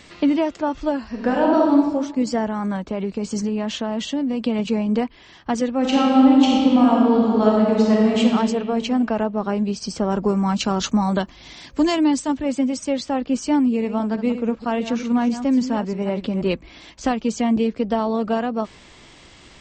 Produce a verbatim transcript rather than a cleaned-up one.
İndi ətraflı Qarabağın xoşgüzəranı, təhlükəsizlik yaşayışı və gələcəyində Azərbaycanlıların ciddi maraqlı olduqlarını göstərmək üçün Azərbaycan Qarabağa investisiyalar qoymaya çalışmalıdır. Bunu Ermənistan prezidenti Serj Sarkisyan Yerevanda bir qrup xarici jurnalistə müsahibə verərkən deyib. Sarkisyan deyib ki, Dağlıq Qarabağ